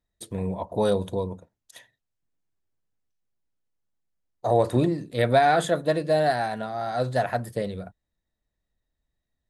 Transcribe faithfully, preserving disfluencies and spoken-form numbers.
اسمه اقوياء وطوال وكده. هو طويل يبقى اشرف داري ده، انا قصدي على حد تاني بقى.